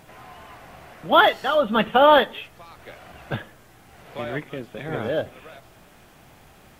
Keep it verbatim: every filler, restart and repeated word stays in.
What? That was my touch! Enriquez error.